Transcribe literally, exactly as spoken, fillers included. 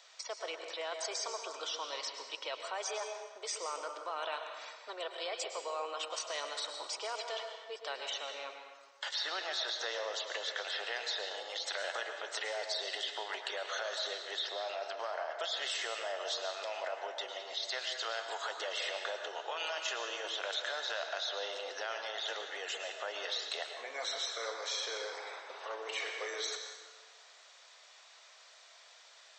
Вся по репатриации самопровозглашенной Республики Абхазия Беслана Дбара. На мероприятии побывал наш постоянный сухумский автор Виталий Шария. Сегодня состоялась пресс-конференция министра по репатриации Республики Абхазия Беслана Дбара, посвященная в основном работе министерства в уходящем году. Он начал ее с рассказа о своей недавней зарубежной поездке. У меня состоялась рабочая поездка